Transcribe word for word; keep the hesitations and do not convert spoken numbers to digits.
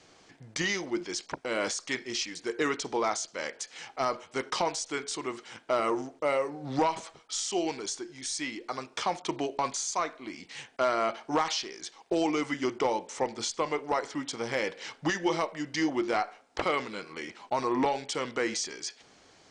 deal with this uh, skin issues, the irritable aspect, um, the constant sort of uh, uh, rough soreness that you see, and uncomfortable, unsightly uh, rashes all over your dog from the stomach right through to the head. We will help you deal with that permanently on a long-term basis.